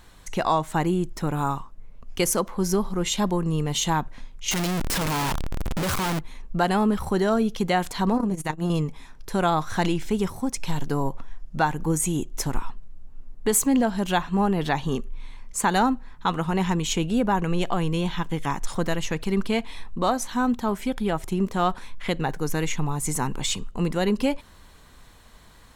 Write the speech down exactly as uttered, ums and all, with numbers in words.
که آفرید تو را، که صبح و ظهر و شب و نیمه شب شنید تو را. بخوان به نام خدایی که در تمام زمین تو را خلیفه خود کرد و برگزید تو را. بسم الله الرحمن الرحیم. سلام همراهان همیشگی برنامه آینه حقیقت. خدا را شاکریم که باز هم توفیق یافتیم تا خدمتگزار شما عزیزان باشیم. امیدواریم که